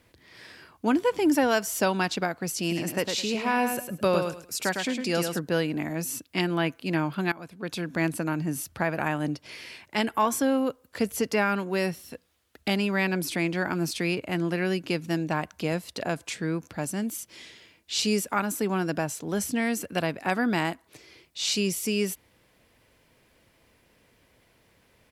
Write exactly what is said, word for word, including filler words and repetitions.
One of the things I love so much about Christine is that, that she, she has, has both structured, structured deals, deals for billionaires and like, you know, hung out with Richard Branson on his private island, and also could sit down with any random stranger on the street and literally give them that gift of true presence. She's honestly one of the best listeners that I've ever met. She sees